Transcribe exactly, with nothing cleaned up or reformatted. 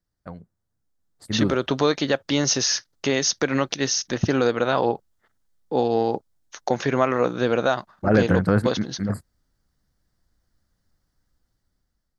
aún, sin Sí, duda. pero tú puede que ya pienses qué es, pero no quieres decirlo de verdad o, o confirmarlo de verdad, Vale, aunque pero lo entonces puedes pensar. me,